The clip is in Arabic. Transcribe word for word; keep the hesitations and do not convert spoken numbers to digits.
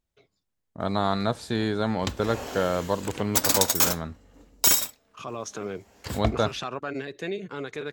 انا عن نفسي زي ما قلت لك آه، برضو فيلم ثقافي دايما. خلاص تمام. وانت؟ نخش على الربع النهائي التاني. انا كده